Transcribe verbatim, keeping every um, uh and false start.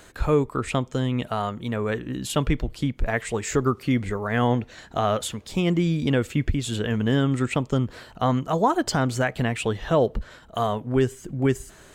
Coke or something. Um, you know, some people keep actually sugar cubes around, uh, some candy, you know, a few pieces of M and M's or something. Um, a lot of times that can actually help uh, with with